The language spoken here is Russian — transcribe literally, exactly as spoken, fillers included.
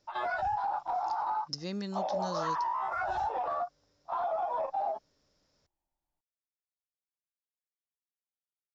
Две минуты назад.